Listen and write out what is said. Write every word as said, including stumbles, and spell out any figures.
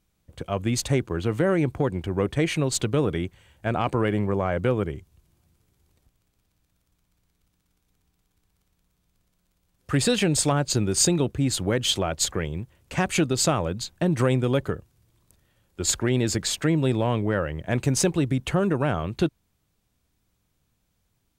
of these tapers are very important to rotational stability and operating reliability. Precision slots in the single-piece wedge slot screen capture the solids and drain the liquor. The screen is extremely long-wearing and can simply be turned around to